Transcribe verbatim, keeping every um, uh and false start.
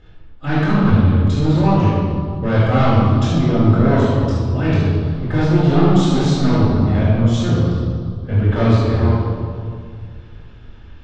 I accompanied him to his lodging, where I found that the two young girls were delighted because the young Swiss nobleman had no servant, and because they hoped